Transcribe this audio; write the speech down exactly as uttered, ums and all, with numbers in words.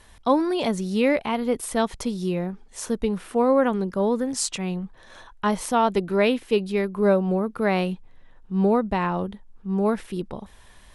Only as year added itself to year, slipping forward on the golden string, I saw the gray figure grow more gray, more bowed, more feeble.